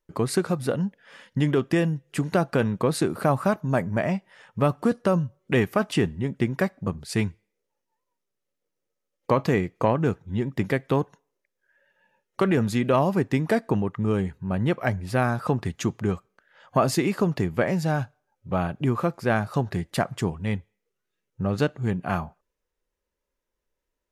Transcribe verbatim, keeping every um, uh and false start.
có sức hấp dẫn, nhưng đầu tiên chúng ta cần có sự khao khát mạnh mẽ và quyết tâm để phát triển những tính cách bẩm sinh. Có thể có được những tính cách tốt. Có điểm gì đó về tính cách của một người mà nhiếp ảnh gia không thể chụp được, họa sĩ không thể vẽ ra và điêu khắc gia không thể chạm trổ nên. Nó rất huyền ảo.